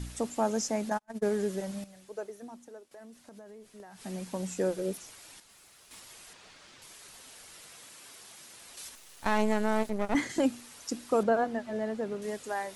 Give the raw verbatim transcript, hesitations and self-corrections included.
Çok fazla şey daha görürüz eminim. Bu da bizim hatırladıklarımız kadarıyla hani konuşuyoruz. Aynen öyle. Küçük koda nelere sebebiyet verdi.